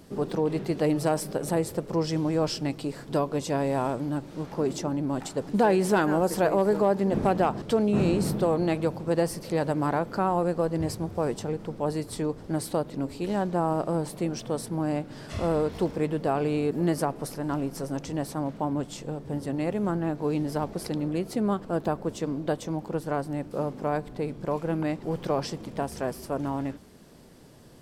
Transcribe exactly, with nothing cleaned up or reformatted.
Potruditi da im zaista, zaista pružimo još nekih događaja na koji će oni moći da... Da, izdvajamo ove, ove godine, pa da, to nije isto, negdje oko pedeset hiljada maraka, ove godine smo povećali tu poziciju na stotinu hiljada, s tim što smo je tu pridodali nezaposlena lica, znači ne samo pomoć penzionerima, nego i nezaposlenim licima, tako ćemo, da ćemo kroz razne projekte i programe utrošiti ta sredstva na one